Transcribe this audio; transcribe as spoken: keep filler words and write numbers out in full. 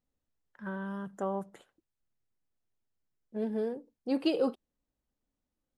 Ah, top. Uhum. E o que, o